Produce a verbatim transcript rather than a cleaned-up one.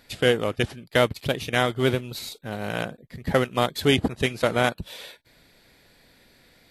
for well, different garbage collection algorithms, uh, concurrent mark sweep and things like that.